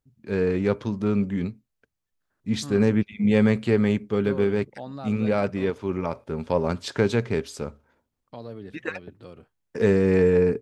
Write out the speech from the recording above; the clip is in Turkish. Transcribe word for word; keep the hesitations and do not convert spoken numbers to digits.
e, yapıldığın gün, işte ne Hmm. bileyim yemek yemeyip böyle Doğru. bebek Onlar da inga diye fırlattığın falan çıkacak hepsi. olabilir. Bir de Olabilir. Doğru.